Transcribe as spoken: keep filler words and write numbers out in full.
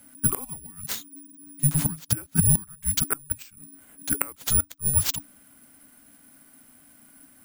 In other words, he prefers death and murder due to ambition to abstinence and wisdom.